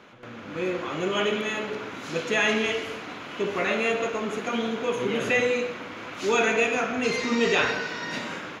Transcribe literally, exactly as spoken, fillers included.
भाई आंगनवाड़ी में बच्चे आएंगे तो पढ़ेंगे तो कम से कम उनको शुरू से ही वो लगेगा अपने स्कूल में जाए।